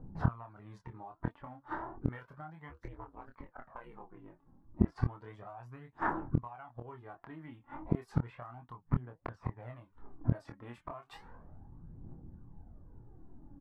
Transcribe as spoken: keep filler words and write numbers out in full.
ਸਾਲਾ ਮਰੀਜ਼ ਦੀ ਮੌਤ ਪਿੱਛੋਂ ਮ੍ਰਿਤਕਾਂ ਦੀ ਗਿਣਤੀ ਹੁਣ ਵੱਧ ਕੇ ਅਠਾਈ ਹੋ ਗਈ ਹੈ। ਇਸ ਸਮੁੰਦਰੀ ਜਹਾਜ਼ ਦੇ ਬਾਰਾਂ ਹੋਰ ਯਾਤਰੀ ਵੀ ਇਸ ਵਿਸ਼ਾਣੂ ਤੋਂ ਪੀੜਤ ਦੱਸੇ ਗਏ ਨੇ। ਵੈਸੇ ਦੇਸ਼ ਭਰ 'ਚ